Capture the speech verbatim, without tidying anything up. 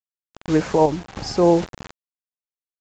reform. So